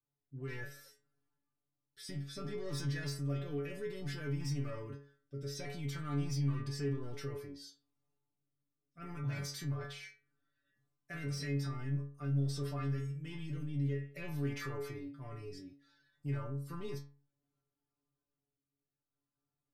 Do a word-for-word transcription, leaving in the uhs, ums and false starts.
with... See, some people have suggested, like, oh, every game should have easy mode, but the second you turn on easy mode, disable all trophies. I don't know, that's too much. And at the same time, I'm also fine that maybe you don't need to get every trophy on easy. You know, for me, it's